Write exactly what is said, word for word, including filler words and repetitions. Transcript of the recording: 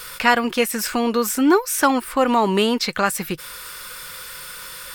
Claro que esses fundos não são formalmente classificados